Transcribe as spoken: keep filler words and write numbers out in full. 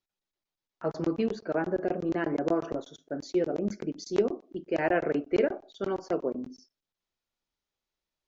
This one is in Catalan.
Els motius que van determinar llavors la suspensió de la inscripció i que ara reitera són els següents.